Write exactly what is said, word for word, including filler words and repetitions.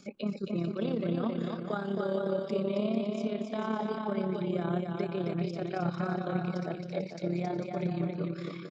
en su tiempo libre, ¿no? Cuando tiene cierta disponibilidad de que ya no está trabajando, de que está estudiando, por ejemplo.